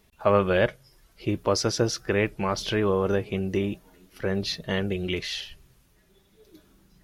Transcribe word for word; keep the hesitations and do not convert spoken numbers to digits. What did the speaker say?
However, he possesses great mastery over the Hindi, French and English.